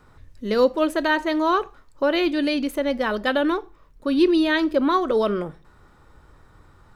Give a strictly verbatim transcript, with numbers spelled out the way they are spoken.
Léopold Sédar Senghor horeejo leydi Sénégal gaɗano ko yimiyanke mawɗo wonno